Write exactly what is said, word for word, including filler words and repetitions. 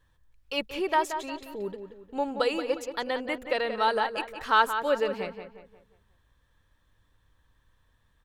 ਇੱਥੇ ਦਾ street food Mumbai ਵਿੱਚ ਅਨੰਦਿਤ ਕਰਨ ਵਾਲਾ ਇੱਕ ਖ਼ਾਸ ਭੋਜਨ ਹੈ।